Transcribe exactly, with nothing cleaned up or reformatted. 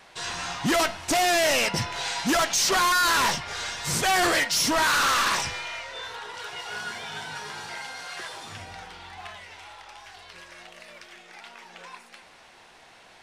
You're dead. You're dry. Very dry.